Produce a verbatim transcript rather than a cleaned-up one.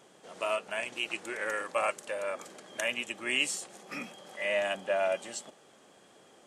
about ninety degree or about uh, ninety degrees, and uh, just